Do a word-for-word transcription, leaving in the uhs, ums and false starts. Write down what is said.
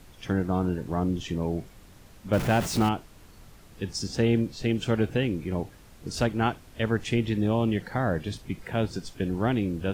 turn it on and it runs, you know. But that's not, it's the same same sort of thing, you know. It's like not ever changing the oil in your car. Just because it's been running doesn't